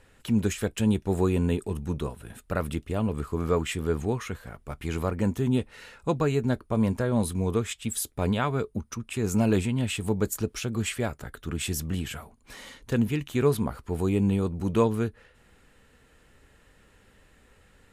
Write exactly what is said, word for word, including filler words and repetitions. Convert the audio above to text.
kim doświadczenie powojennej odbudowy. Wprawdzie Piano wychowywał się we Włoszech, a papież w Argentynie. Obaj jednak pamiętają z młodości wspaniałe uczucie znalezienia się wobec lepszego świata, który się zbliżał. Ten wielki rozmach powojennej odbudowy